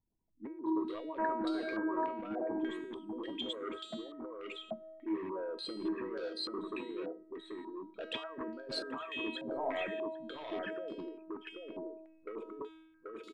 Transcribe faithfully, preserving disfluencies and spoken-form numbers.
I want to come back. I want to come back and just one verse, one verse to uh, some of the some of the people receiving a timely message. God, God, which faith, which faith, verse, verse.